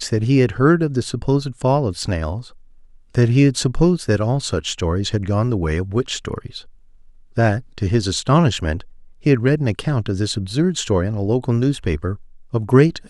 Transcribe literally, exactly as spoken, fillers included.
that he had heard of the supposed fall of snails, that he had supposed that all such stories had gone the way of witch stories, that, to his astonishment, he had read an account of this absurd story in a local newspaper of great